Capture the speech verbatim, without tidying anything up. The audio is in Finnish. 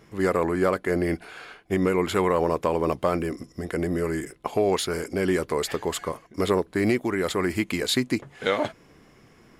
vierailun jälkeen, niin, niin meillä oli seuraavana talvena bändi, minkä nimi oli H C neljätoista, koska me sanottiin Nikuria, se oli Hiki ja City. Joo.